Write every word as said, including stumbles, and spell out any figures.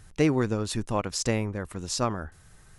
They were those who thought of staying there for the summer.